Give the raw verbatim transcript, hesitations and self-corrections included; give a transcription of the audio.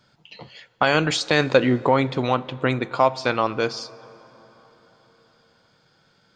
I understand that you're going to want to bring the cops in on this.